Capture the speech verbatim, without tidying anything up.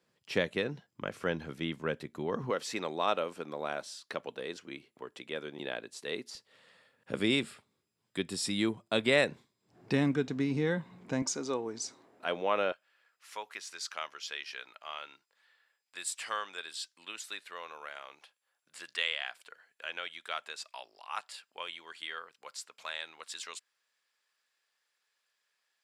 check-in. My friend Haviv Rettigur, who I've seen a lot of in the last couple days. We were together in the United States. Haviv, good to see you again. Dan, good to be here. Thanks as always. I want to focus this conversation on this term that is loosely thrown around, the day after. I know you got this a lot while you were here. What's the plan? What's Israel's